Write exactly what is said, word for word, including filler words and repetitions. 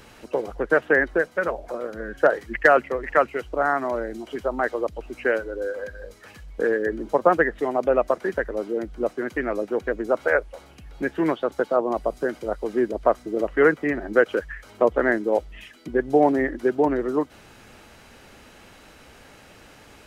insomma, questo è assente, però eh, sai, il calcio, il calcio è strano e non si sa mai cosa può succedere. Eh, l'importante è che sia una bella partita, che la, la Fiorentina la giochi a viso aperto. Nessuno si aspettava una partenza così da parte della Fiorentina, invece sta ottenendo dei buoni, dei buoni risultati.